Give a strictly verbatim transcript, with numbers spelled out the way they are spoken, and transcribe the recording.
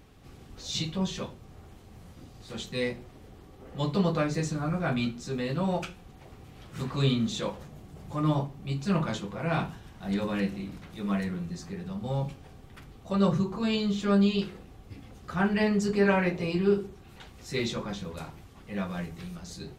使徒書、そして最も大切なのがみっつめの福音書、このみっつの箇所から呼ばれて読まれるんですけれども、この福音書に関連づけられている聖書箇所が選ばれています。